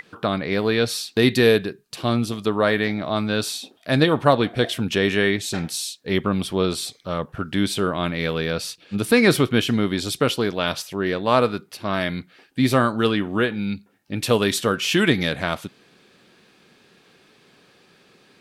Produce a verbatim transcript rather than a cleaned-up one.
on Alias. They did tons of the writing on this, and they were probably picks from J J since Abrams was a producer on Alias. And the thing is with mission movies, especially the last three, a lot of the time, these aren't really written until they start shooting it half the